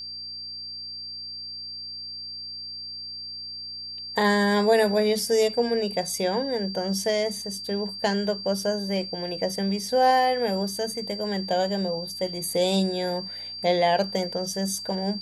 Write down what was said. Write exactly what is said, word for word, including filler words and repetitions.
Ah, bueno, pues yo estudié comunicación, entonces estoy buscando cosas de comunicación visual. Me gusta, si te comentaba que me gusta el diseño, el arte, entonces como un